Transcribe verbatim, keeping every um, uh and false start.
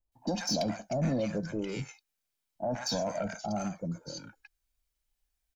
just like any other day, as far as I am concerned.